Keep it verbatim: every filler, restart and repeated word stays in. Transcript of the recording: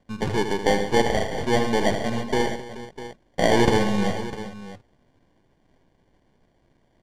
Entonces se calcula la presión de la gente ahí reunida.